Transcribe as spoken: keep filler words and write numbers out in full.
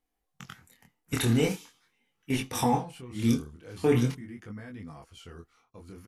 Étonné, il prend, lit, relit.